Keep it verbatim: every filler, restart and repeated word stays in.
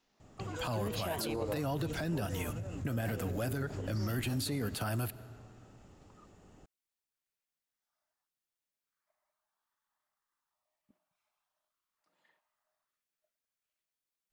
Power plants, they all depend on you, no matter the weather, emergency, or time of...